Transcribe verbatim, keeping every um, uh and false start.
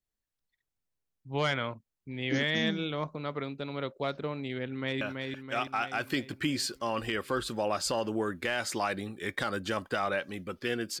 Bueno, nivel, vamos con una pregunta número cuatro, nivel made, yeah. made, made, I, made. I think the piece on here, first of all, I saw the word gaslighting. It kind of jumped out at me, but then it said